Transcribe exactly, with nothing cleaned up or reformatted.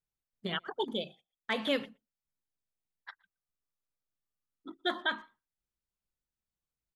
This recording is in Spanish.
Mira, aparte que hay que...